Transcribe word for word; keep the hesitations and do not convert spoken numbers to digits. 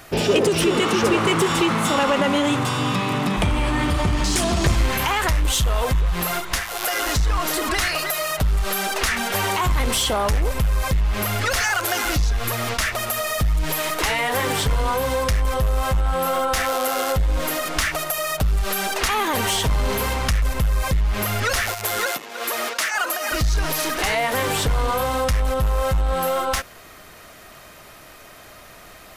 Et tout de suite, et tout de suite, et tout de suite sur la voie d'Amérique. R M Show. R M Show. You gotta make this R M Show. R M Show. You gotta make this R M Show.